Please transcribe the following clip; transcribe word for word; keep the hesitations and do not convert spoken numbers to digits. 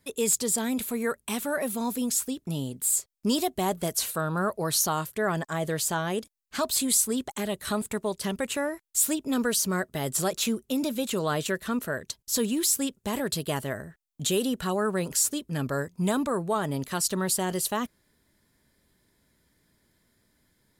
is designed for your ever-evolving sleep needs. Need a bed that's firmer or softer on either side? Helps you sleep at a comfortable temperature? Sleep Number Smart Beds let you individualize your comfort, so you sleep better together. J D Power ranks Sleep Number number one in customer satisfaction.